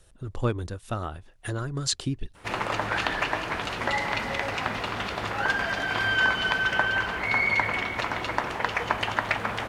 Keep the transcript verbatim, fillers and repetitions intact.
An appointment at five, and I must keep it.